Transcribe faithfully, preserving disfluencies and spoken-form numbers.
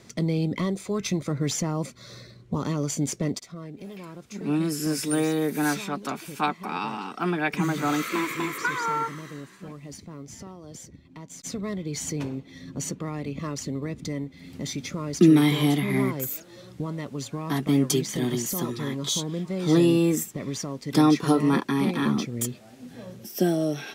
a name and fortune for herself, while Allison spent time in and out of treatment. When is this lady gonna shut the fuck up? Oh my god, camera's rolling. The mother of four has found solace at Serenity Scene, a sobriety house in Riften, as she tries to my head her life, one that was rocked I've been deep throating so much. Please that resulted don't in poke my eye out. Injury. So